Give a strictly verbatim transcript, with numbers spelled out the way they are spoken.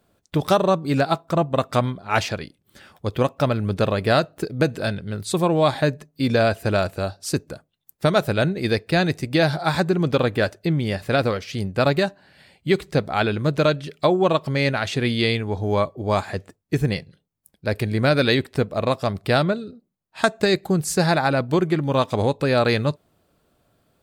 تقرب إلى أقرب رقم عشري، وترقم المدرجات بدءا من صفر واحد إلى ثلاثة ستة. فمثلا إذا كان اتجاه أحد المدرجات مئة وثلاثة وعشرين درجة، يكتب على المدرج أول رقمين عشريين وهو واحد اثنين. لكن لماذا لا يكتب الرقم كامل؟ حتى يكون سهل على برج المراقبة والطيارين